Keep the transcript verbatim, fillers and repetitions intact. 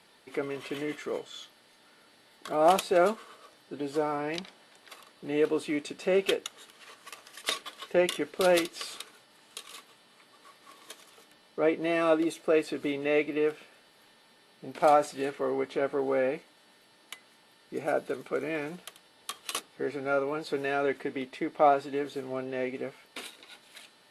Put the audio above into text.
make them into neutrals. Also, the design enables you to take it, take your plates. Right now these plates would be negative and positive, or whichever way you had them put in. Here's another one, so now there could be two positives and one negative.